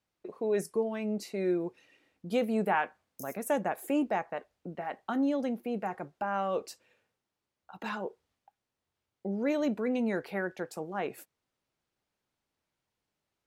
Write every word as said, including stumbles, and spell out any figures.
who is going to give you that, like I said, that feedback, that that unyielding feedback about, about really bringing your character to life.